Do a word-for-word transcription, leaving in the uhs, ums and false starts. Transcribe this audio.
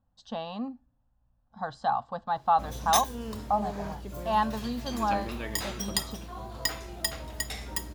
chain herself with my father's help. Oh my God. And the reason was it needed to